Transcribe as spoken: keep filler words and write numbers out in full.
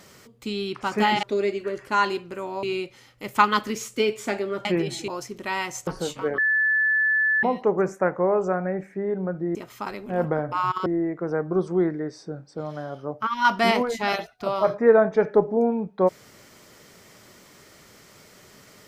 tutti patenti di quel calibro e, e fa una tristezza che uno sì. si presta. Molto questa cosa nei film di a fare eh beh, di, cos'è? Bruce Willis, se non erro. Ah beh, Lui, certo. A partire da un certo punto